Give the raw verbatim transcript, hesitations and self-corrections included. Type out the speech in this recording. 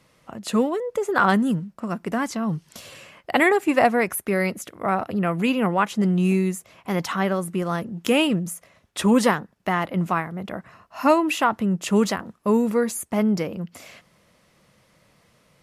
좋은 뜻은 아닌 것 같기도 하죠. I don't know if you've ever experienced, uh, you know, reading or watching the news and the titles be like, games, 조장, bad environment, or home shopping 조장, overspending.